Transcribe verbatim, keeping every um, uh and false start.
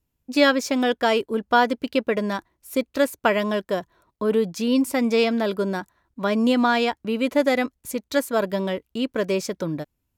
വാണിജ്യാവശ്യങ്ങൾക്കായി ഉൽപ്പാദിപ്പിക്കപ്പെടുന്ന citrus പഴങ്ങൾക്ക് ഒരു gene സഞ്ചയം നൽകുന്ന വന്യമായ വിവിധതരം സിട്രസ് വർഗ്ഗങ്ങൾ ഈ പ്രദേശത്തുണ്ട്.